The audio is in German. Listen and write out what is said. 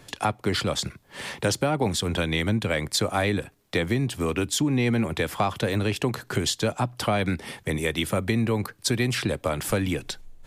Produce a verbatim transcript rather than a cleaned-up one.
Abgeschlossen. Das Bergungsunternehmen drängt zur Eile. Der Wind würde zunehmen und der Frachter in Richtung Küste abtreiben, wenn er die Verbindung zu den Schleppern verliert.